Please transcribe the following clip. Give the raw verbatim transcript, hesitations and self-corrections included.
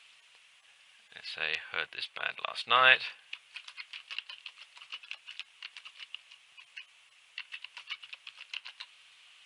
Let's say, heard this band last night.